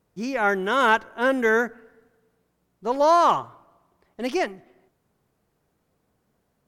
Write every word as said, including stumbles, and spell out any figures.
Ye are not under the law. And again,